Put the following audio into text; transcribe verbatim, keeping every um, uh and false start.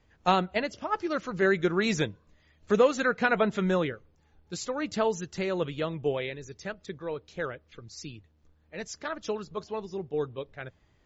Um, and it's popular for very good reason. For those that are kind of unfamiliar, the story tells the tale of a young boy and his attempt to grow a carrot from seed. And it's kind of a children's book. It's one of those little board book kind of